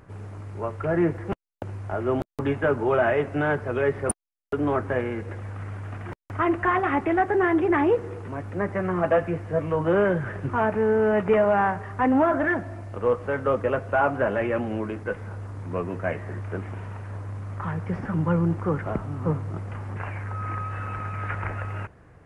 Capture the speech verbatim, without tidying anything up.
वकारीच अगं मुडीचा गोळ आहेत ना, सगळे शब्द नोट आहेत. आणि काल हॉटेलातून आणली नाही? मटणाच्या नादात विसरलो ग. अरे देवा. आणि मग र रोजचा डोक्याला ताप झाला या मुडीचा. बघू काय तरी. काय ते सांभाळून कर.